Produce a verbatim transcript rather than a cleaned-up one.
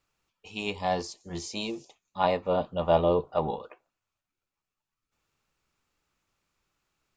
He has received Ivor Novello Award.